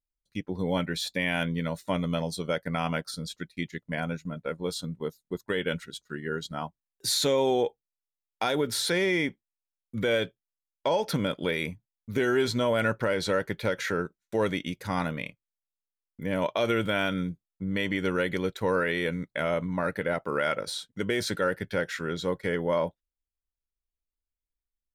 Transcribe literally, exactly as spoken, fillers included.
people who understand, you know, fundamentals of economics and strategic management. I've listened with with great interest for years now. So I would say that ultimately there is no enterprise architecture for the economy, you know, other than maybe the regulatory and uh, market apparatus. The basic architecture is, okay, well,